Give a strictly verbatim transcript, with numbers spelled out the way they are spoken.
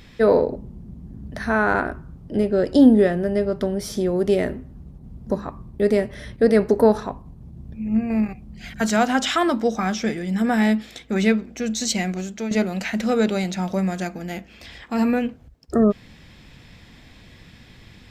就它那个应援的那个东西有点不好，有点有点不够好。嗯，啊，只要他唱的不划水就行。他们还有些，就之前不是周杰伦开特别多演唱会吗？在国内，然后他们嗯